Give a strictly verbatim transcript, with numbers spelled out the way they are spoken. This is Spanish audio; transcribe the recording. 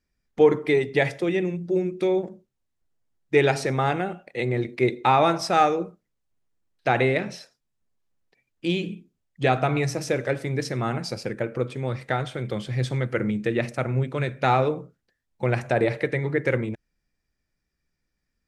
porque ya estoy en un punto de la semana en el que ha avanzado tareas y ya también se acerca el fin de semana, se acerca el próximo descanso, entonces eso me permite ya estar muy conectado con las tareas que tengo que terminar.